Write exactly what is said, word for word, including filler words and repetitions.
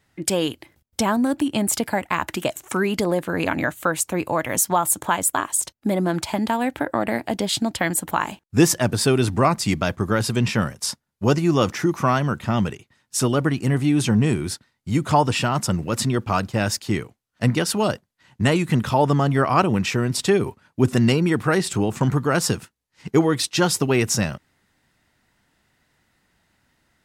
Date. Download the Instacart app to get free delivery on your first three orders while supplies last. Minimum ten dollars per order. Additional terms apply. This episode is brought to you by Progressive Insurance. Whether you love true crime or comedy, celebrity interviews or news, you call the shots on what's in your podcast queue. And guess what? Now you can call them on your auto insurance too with the Name Your Price tool from Progressive. It works just the way it sounds.